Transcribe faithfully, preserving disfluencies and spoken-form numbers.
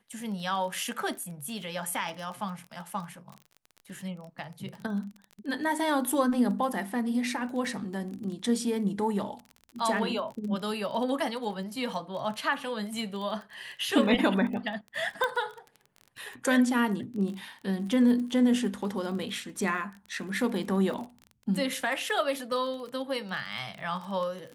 就是你要时刻谨记着要下一个要放什么要放什么，就是那种感觉。嗯，那那像要做那个煲仔饭那些砂锅什么的，你这些你都有？哦，我有，我都有。我感觉我文具好多哦，差生文具多，设备没有没有。专家你，你嗯，真的真的是妥妥的美食家，什么设备都有。嗯、对，反正设备是都都会买，然后